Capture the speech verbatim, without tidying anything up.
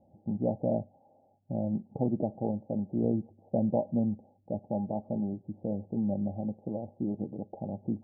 Jetta, um, Cody Gakpo in seventy-eight, Sven Botman gets one back on the eighty-first, and then Mohamed Salah seals it with a penalty